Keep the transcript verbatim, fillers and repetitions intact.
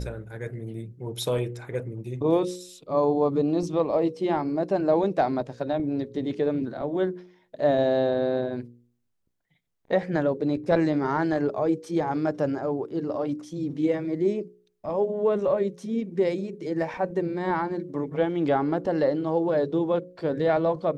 مثلا حاجات من دي، ويب سايت، حاجات من دي. بص، هو بالنسبة للاي تي عامة، لو انت عامة خلينا بنبتدي كده من الأول. آه احنا لو بنتكلم عن الاي تي عامة او الاي تي بيعمل ايه، هو الاي تي بعيد الى حد ما عن البروجرامينج عامة، لان هو يا دوبك ليه علاقة